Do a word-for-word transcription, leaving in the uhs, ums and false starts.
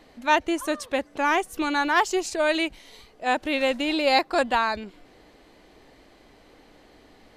dva tisoč petnajst smo na naši šoli priredili Eko dan.